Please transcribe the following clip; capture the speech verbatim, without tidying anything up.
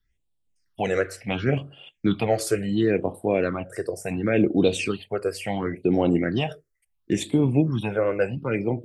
problématiques majeures, notamment celles liées euh, parfois à la maltraitance animale ou la surexploitation euh, justement animalière. Est-ce que vous, vous avez un avis, par exemple,